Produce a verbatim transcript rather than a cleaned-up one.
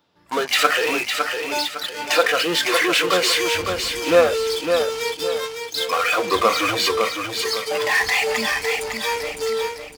ما تفكر ايه تفكر ايه تفكر تفكر فلوس فلوس وبس فلوس وبس لا لا لا اسمع الحب برضه الحب برضه الحب برضه انت هتحبني هتحبني